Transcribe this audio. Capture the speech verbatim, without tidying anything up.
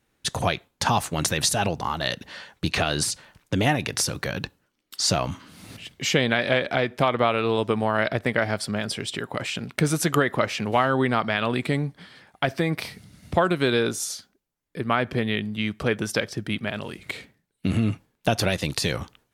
is quite tough once they've settled on it because the mana gets so good. So Shane, I, I, I thought about it a little bit more. I, I think I have some answers to your question because it's a great question. Why are we not mana leaking? I think part of it is, in my opinion, you played this deck to beat mana leak. Mm-hmm. That's what I think too.